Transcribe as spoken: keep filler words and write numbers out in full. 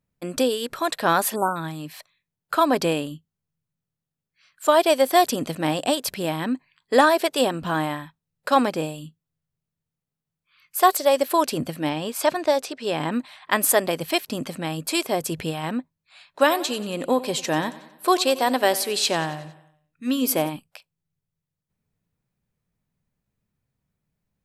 D Podcast Live. Comedy. Friday the thirteenth of May, eight p m, live at the Empire. Comedy. Saturday the fourteenth of May, seven thirty p m, and Sunday the fifteenth of May, two thirty p m, Grand Union Orchestra, fortieth Anniversary Show. Music.